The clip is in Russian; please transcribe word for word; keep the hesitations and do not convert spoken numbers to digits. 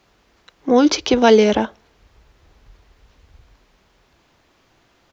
мультики валера